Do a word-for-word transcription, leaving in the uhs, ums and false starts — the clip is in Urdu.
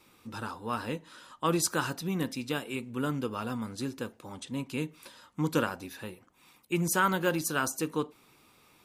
بھرا ہوا ہے اور اس کا حتمی نتیجہ ایک بلند بالا منزل تک پہنچنے کے مترادف ہے۔ انسان اگر اس راستے کو